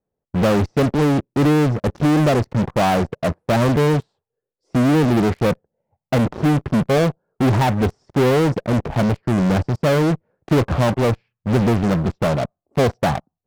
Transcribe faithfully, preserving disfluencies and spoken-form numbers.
Very simply, it is a team that is comprised of founders, senior leadership, and key people who have the skills and chemistry necessary to accomplish the vision of the startup. Full stop.